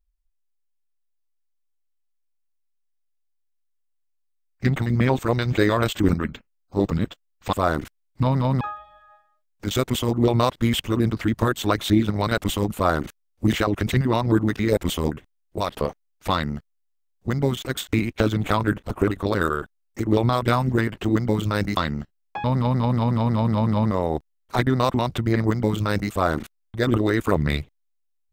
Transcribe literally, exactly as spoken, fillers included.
Incoming mail from N K R S two hundred. Open it. five. No, no, no. This episode will not be split into three parts like season one episode five. We shall continue onward with the episode. What the? Fine. Windows X P has encountered a critical error. It will now downgrade to Windows ninety-nine. No, no, no, no, no, no, no, no, no. I do not want to be in Windows ninety-five. Get it away from me.